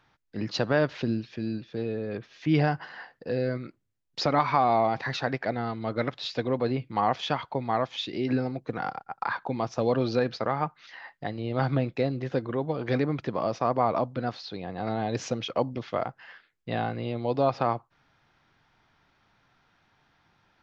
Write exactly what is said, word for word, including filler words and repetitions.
الشباب في ال... في ال... في فيها. أم، بصراحة ما اضحكش عليك، انا ما جربتش التجربة دي، ما اعرفش احكم، ما اعرفش ايه اللي انا ممكن أ- احكم اصوره ازاي بصراحة. يعني مهما كان دي تجربة غالبا بتبقى صعبة على الاب نفسه، يعني انا لسه مش اب، ف يعني الموضوع صعب.